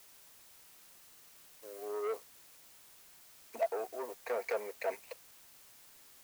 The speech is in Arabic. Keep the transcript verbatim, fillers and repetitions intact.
لا قول، كمل كمل كمل.